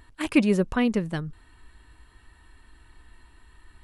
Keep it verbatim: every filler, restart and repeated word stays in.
I could use a pint of them.